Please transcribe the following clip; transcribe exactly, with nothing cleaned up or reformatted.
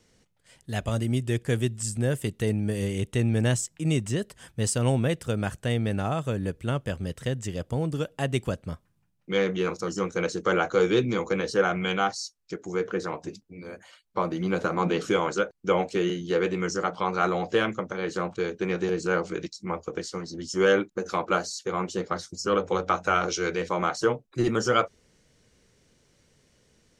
La pandémie de covid dix-neuf était une, était une menace inédite, mais selon Maître Martin Ménard, le plan permettrait d'y répondre adéquatement. Mais bien entendu, on ne connaissait pas la COVID, mais on connaissait la menace que pouvait présenter une pandémie, notamment d'influenza. Donc, il y avait des mesures à prendre à long terme, comme par exemple tenir des réserves d'équipements de protection individuelle, mettre en place différentes infrastructures là, pour le partage d'informations. Des mesures à